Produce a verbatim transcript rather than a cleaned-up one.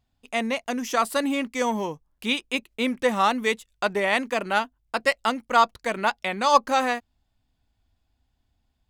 ਇੰਨੇ ਅਨੁਸ਼ਾਸਨਹੀਣ ਕਿਉਂ ਹੋ? ਕੀ ਇੱਕ ਇਮਤਿਹਾਨ ਵਿੱਚ ਅਧਿਐਨ ਕਰਨਾ ਅਤੇ ਅੰਕ ਪ੍ਰਾਪਤ ਕਰਨਾ ਇੰਨਾ ਔਖਾ ਹੈ?